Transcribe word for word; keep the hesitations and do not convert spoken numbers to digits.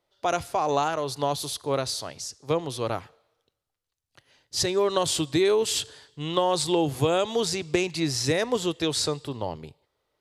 para falar aos nossos corações. Vamos orar. Senhor nosso Deus, nós louvamos e bendizemos o teu santo nome.